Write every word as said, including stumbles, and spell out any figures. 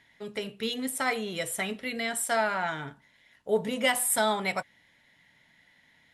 um tempinho e saía, sempre nessa obrigação, né? Com